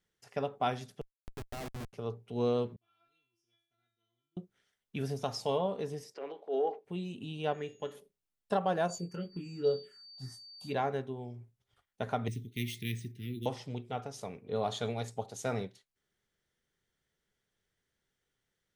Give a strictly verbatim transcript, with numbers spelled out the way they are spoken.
aquela página, tipo, aquela tua. E você está só exercitando o corpo e, e a mente pode trabalhar assim tranquila, des- tirar, né, do, da cabeça porque é estresse e tal. Eu gosto muito de natação. Eu acho um esporte excelente.